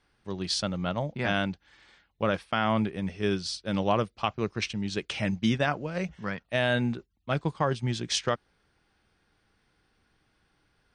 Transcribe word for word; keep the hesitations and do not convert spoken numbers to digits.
overly sentimental. Yeah. And what I found in his, and a lot of popular Christian music can be that way. Right. And Michael Card's music struck